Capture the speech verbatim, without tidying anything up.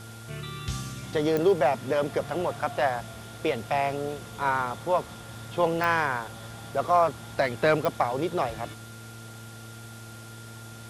จะยืนรูปแบบเดิมเกือบทั้งหมดครับแต่เปลี่ยนแปลงอ่าพวกช่วงหน้าแล้วก็แต่งเติมกระเป๋านิดหน่อยครับ